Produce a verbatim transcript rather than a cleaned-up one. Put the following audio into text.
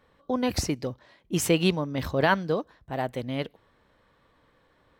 un éxito y seguimos mejorando para tener